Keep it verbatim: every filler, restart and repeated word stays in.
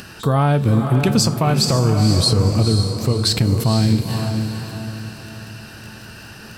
subscribe, and, and give us a five-star review so other folks can find